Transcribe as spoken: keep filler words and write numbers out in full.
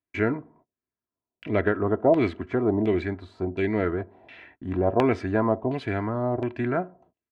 La que, lo que acabamos de escuchar de mil novecientos sesenta y nueve, y la rola se llama, ¿cómo se llama, Rutila?